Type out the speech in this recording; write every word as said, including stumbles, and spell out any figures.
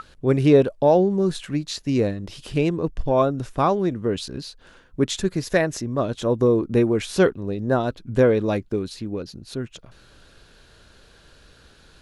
When he had almost reached the end, he came upon the following verses, which took his fancy much, although they were certainly not very like those he was in search of.